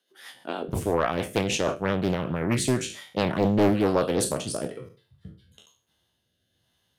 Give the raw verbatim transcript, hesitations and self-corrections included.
uh, before I finish up rounding out my research, and I know you'll love it as much as I do.